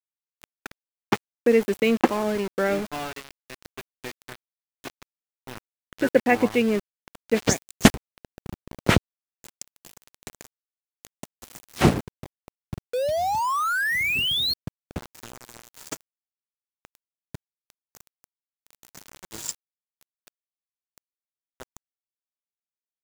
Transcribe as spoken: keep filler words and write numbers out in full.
But it's the same quality, bro. Just the packaging is different.